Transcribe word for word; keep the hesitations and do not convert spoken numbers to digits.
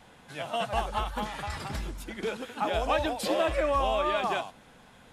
지금 아, 야, 아, 좀 친하게 와. 어, 야, 야.